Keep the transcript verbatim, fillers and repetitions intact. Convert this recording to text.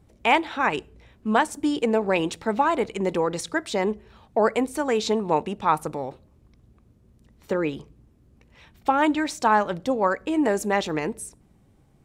and height must be in the range provided in the door description, or installation won't be possible. three. Find your style of door in those measurements.